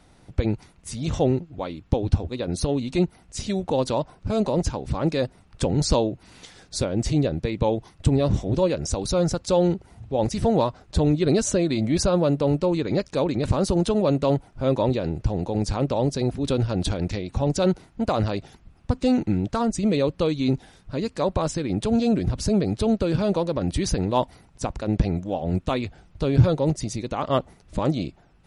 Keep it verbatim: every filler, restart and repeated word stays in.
並指控為暴徒嘅人數已經超過咗香港囚犯嘅總數，上千人被捕，仲有好多人受傷失蹤。黃之鋒話，從二零一四年雨傘運動到二零一九年嘅反送中運動，香港人同共產黨政府進行長期抗爭，但係北京唔單止未有兌現喺一九八四年中英聯合聲明中對香港嘅民主承諾，習近平皇帝對香港自治嘅打壓反而